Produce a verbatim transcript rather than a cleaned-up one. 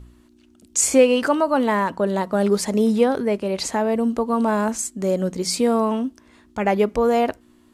seguí como con, la, con, la, con el gusanillo de querer saber un poco más de nutrición para yo poder